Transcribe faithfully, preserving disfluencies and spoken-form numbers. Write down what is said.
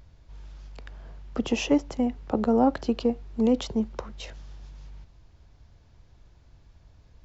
путешествие по галактике млечный путь